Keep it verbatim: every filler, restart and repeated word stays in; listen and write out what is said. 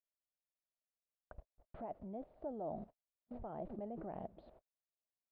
Prednisolone five milligrams.